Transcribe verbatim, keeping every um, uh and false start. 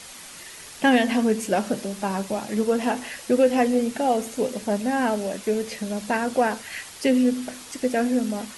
当然他会知道很多八卦。如果他如果他愿意告诉我的话，那我就成了八卦，就是这个叫什么